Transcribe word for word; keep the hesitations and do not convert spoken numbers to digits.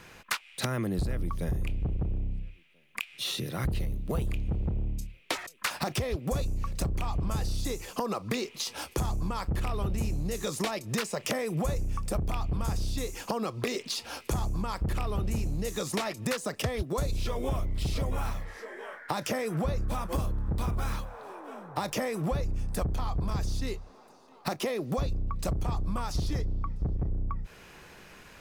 Timing is everything. Shit, I can't wait. I can't wait to pop my shit on a bitch. Pop my collar on these niggas like this. I can't wait to pop my shit on a bitch. Pop my collar on these niggas like this. I can't wait. Show up, show out. I can't wait. Pop up, pop out. I can't wait to pop my shit. I can't wait to pop my shit.